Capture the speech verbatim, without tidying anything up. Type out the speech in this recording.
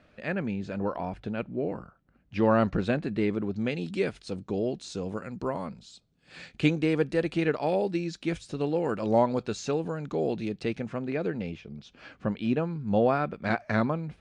enemies and were often at war. Joram presented David with many gifts of gold, silver, and bronze. King David dedicated all these gifts to the Lord, along with the silver and gold he had taken from the other nations, from Edom, Moab, Ammon,